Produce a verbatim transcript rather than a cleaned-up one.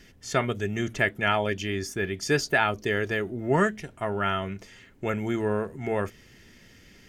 some of the new technologies that exist out there that weren't around when we were more